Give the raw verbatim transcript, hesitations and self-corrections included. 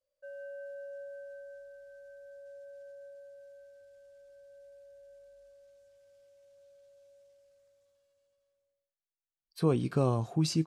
做一个呼吸